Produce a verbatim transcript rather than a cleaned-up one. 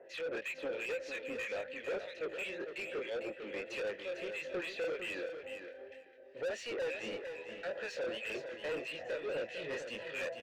Sur le découvrir ce qui démarque votre entreprise et comment vous pouvez tirer toutes dispositions mobiles. Voici Andy. Après son livre, Andy table un petit vestige.